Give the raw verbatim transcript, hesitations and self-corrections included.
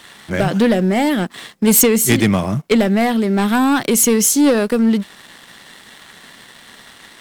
bah, de la mer, mais c'est aussi... Et des marins. Et la mer, les marins, et c'est aussi, euh, comme le